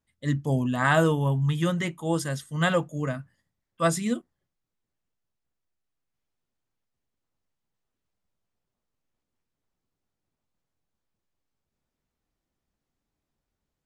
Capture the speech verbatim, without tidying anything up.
el poblado, un millón de cosas. Fue una locura. ¿Tú has ido?